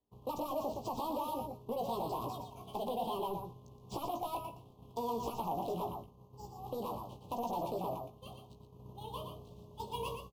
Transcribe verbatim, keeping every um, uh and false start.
That's right, this is just hand-drawn British handle jobs. Okay, British handle. Shocker start and shocker hold, or feed hold. Feed hold. That's the best way, feed hold.